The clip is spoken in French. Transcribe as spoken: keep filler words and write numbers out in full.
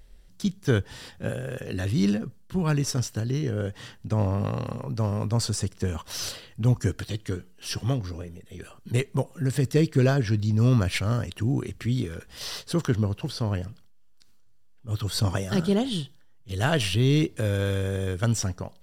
quitte euh, la ville pour aller s'installer euh, dans, dans, dans ce secteur. Donc euh, peut-être que, sûrement que j'aurais aimé d'ailleurs. Mais bon, le fait est que là, je dis non, machin et tout, et puis, euh, sauf que je me retrouve sans rien. Je me retrouve sans rien. À quel âge ? Et là, j'ai euh, vingt-cinq ans.